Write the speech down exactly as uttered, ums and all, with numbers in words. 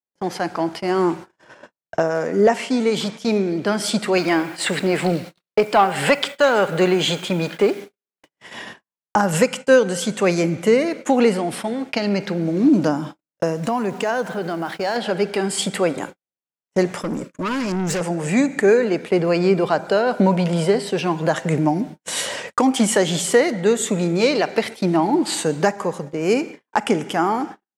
cent cinquante et un, euh, la fille légitime d'un citoyen, souvenez-vous, est un vecteur de légitimité, un vecteur de citoyenneté pour les enfants qu'elle met au monde euh, dans le cadre d'un mariage avec un citoyen. C'est le premier point, et nous avons vu que les plaidoyers d'orateurs mobilisaient ce genre d'arguments quand il s'agissait de souligner la pertinence d'accorder à quelqu'un